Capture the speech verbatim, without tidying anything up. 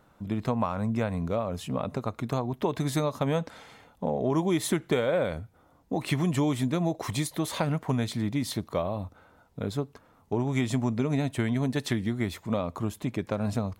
들이 더 많은 게 아닌가. 그래서 좀 안타깝기도 하고 또 어떻게 생각하면 어, 오르고 있을 때 뭐 기분 좋으신데 뭐 굳이 또 사연을 보내실 일이 있을까. 그래서 오르고 계신 분들은 그냥 조용히 혼자 즐기고 계시구나. 그럴 수도 있겠다는 생각